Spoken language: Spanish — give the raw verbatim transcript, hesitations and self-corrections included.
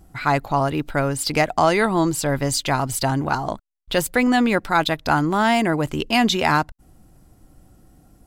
high-quality pros to get all your home service jobs done well. Just bring them your project online or with the Angie app.